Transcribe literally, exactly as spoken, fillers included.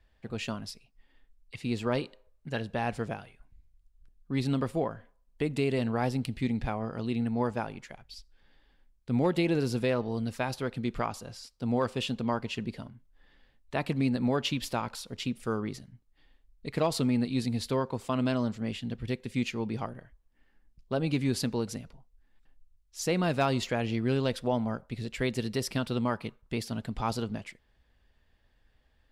O'Shaughnessy. If he is right, that is bad for value. Reason number four, big data and rising computing power are leading to more value traps. The more data that is available and the faster it can be processed, the more efficient the market should become. That could mean that more cheap stocks are cheap for a reason. It could also mean that using historical fundamental information to predict the future will be harder. Let me give you a simple example. Say my value strategy really likes Walmart because it trades at a discount to the market based on a composite of metrics.